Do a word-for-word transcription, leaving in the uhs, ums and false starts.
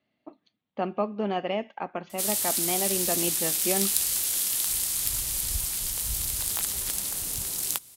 Tampoc dóna dret a percebre cap mena d'indemnitzacions.